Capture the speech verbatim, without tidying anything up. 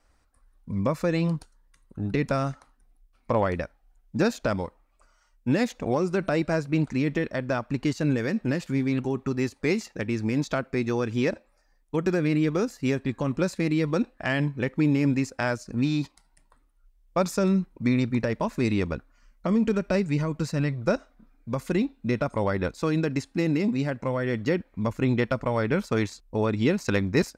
buffering data provider. Just about. Next, once the type has been created at the application level, next we will go to this page, that is main start page over here. Go to the variables, here click on plus variable and let me name this as v person B D P type of variable. Coming to the type, we have to select the buffering data provider. So in the display name, we had provided jet buffering data provider. So it's over here, select this